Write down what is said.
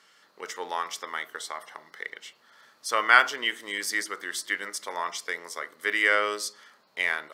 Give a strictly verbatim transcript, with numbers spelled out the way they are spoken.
which will launch the Microsoft homepage. So imagine you can use these with your students to launch things like videos and